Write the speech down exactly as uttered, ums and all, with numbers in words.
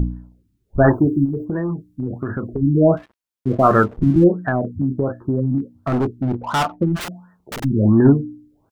Thank you for listening. Mister September, without our Twitter at E plus T N underscore captain, to be a new